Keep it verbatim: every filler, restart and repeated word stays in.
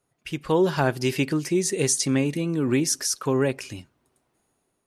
People have difficulties estimating risks correctly.